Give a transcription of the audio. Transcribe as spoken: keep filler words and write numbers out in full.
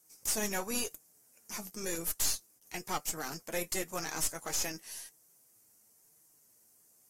So I know we have moved and popped around, but I did want to ask a question.